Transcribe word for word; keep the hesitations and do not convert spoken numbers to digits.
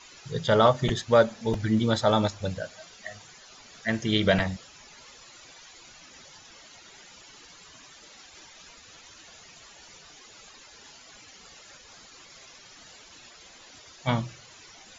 चलाओ, फिर उसके बाद वो भिंडी मसाला मस्त बन जाता है। मैंने तो यही बना है। हाँ